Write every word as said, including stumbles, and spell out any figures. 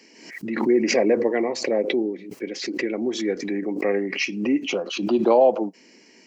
di quelli, sai, all'epoca nostra tu per sentire la musica ti devi comprare il C D, cioè il C D dopo